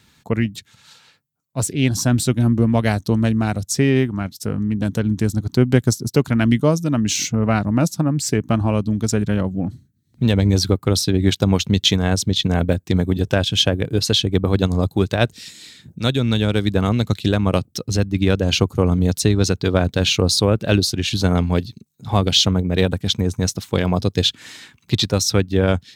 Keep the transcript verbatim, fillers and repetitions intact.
akkor így az én szemszögemből magától megy már a cég, mert mindent elintéznek a többiek. Ez, ez tökre nem igaz, de nem is várom ezt, hanem szépen haladunk, ez egyre javul. Mindjárt megnézzük akkor azt, hogy végül is te most mit csinálsz, mit csinál Betty, meg ugye a társaság összességében hogyan alakult át. Nagyon-nagyon röviden annak, aki lemaradt az eddigi adásokról, ami a cégvezetőváltásról szólt, először is üzenem, hogy hallgassa meg, mert érdekes nézni ezt a folyamatot, és kicsit az, hogy